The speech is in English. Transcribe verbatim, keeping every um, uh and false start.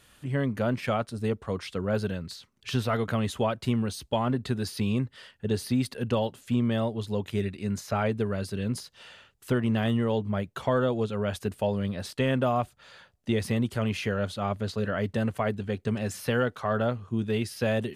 hearing gunshots as they approached the residence. Chisago County SWAT team responded to the scene. A deceased adult female was located inside the residence. thirty-nine-year-old Mike Carta was arrested following a standoff. The Sandy County Sheriff's Office later identified the victim as Sarah Carta, who they said